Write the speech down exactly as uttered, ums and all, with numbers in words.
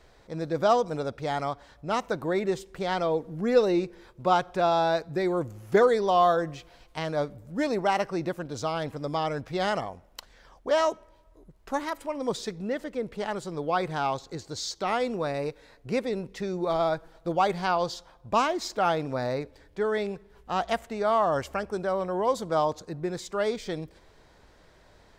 in the development of the piano. Not the greatest piano, really, but uh, they were very large and a really radically different design from the modern piano. Well, perhaps one of the most significant pianos in the White House is the Steinway, given to uh, the White House by Steinway during uh, F D R's, Franklin Delano Roosevelt's administration.